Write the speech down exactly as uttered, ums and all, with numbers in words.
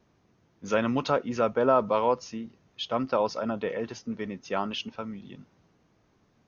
Seine Mutter Isabella Barozzi stammte aus einer der ältesten venezianischen Familien.